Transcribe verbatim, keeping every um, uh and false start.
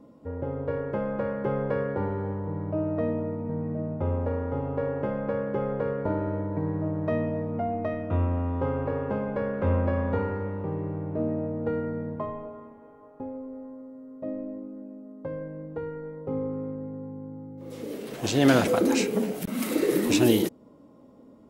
Enséñame las patas. Esa niña.